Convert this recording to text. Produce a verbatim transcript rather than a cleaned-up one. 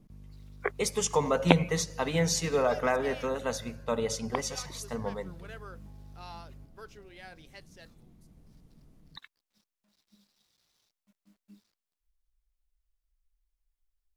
Estos combatientes habían sido la clave de todas las victorias inglesas hasta el momento.